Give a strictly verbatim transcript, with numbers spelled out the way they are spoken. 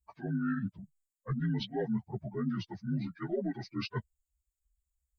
электронный ритм, одним из главных пропагандистов музыки роботов, то есть